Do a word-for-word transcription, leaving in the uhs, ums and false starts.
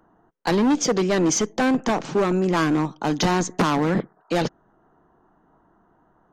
All'inizio degli anni settanta fu a Milano al Jazz Power e al